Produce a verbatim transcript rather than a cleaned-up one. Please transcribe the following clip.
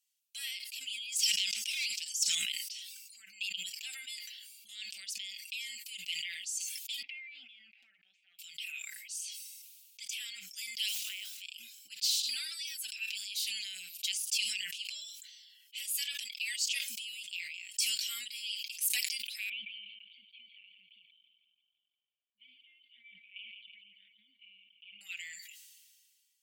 But communities have been preparing for this moment, coordinating with government, law enforcement, and food vendors, and burying in portable cell phone towers. The town of Glendow, Wyoming, which normally has a population of just two hundred people, has set up an airstrip viewing area to accommodate expected crowds of up to two thousand people. Visitors are advised to bring their own food and water.